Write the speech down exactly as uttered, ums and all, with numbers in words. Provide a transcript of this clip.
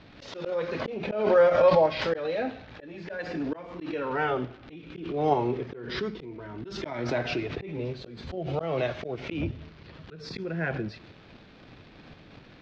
So they're like the king cobra of Australia, and these guys can roughly get around eight feet long if they're a true king brown. This guy is actually a pygmy, so he's full grown at four feet. Let's see what happens.